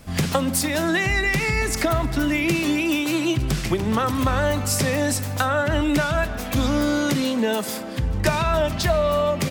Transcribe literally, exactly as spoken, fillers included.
until it is complete. When my mind says I'm not good enough, God, you're